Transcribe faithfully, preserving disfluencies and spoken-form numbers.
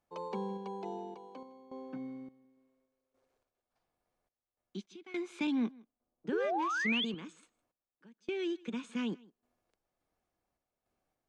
いちばん線、ドアが閉まります。ご注意ください。